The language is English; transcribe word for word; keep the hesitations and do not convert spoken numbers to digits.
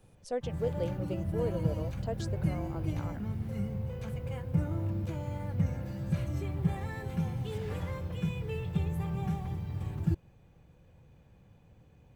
Sergeant Whitley, moving forward a little, touched the colonel on the arm.